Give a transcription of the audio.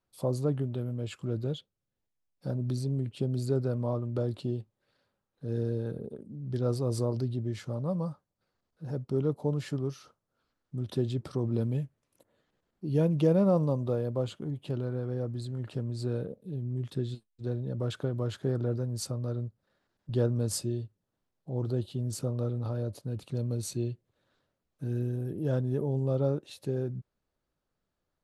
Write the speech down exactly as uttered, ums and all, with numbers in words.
fazla gündemi meşgul eder. Yani bizim ülkemizde de malum belki e, biraz azaldı gibi şu an ama hep böyle konuşulur mülteci problemi. Yani genel anlamda ya başka ülkelere veya bizim ülkemize e, mültecilerin ya başka başka yerlerden insanların gelmesi, oradaki insanların hayatını etkilemesi, e, yani onlara işte